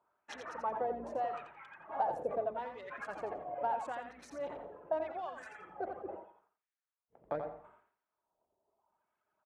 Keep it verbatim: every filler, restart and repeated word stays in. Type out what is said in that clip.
My friend said, that's the Philharmonia, because I said, that's Andy Smith, and it was. I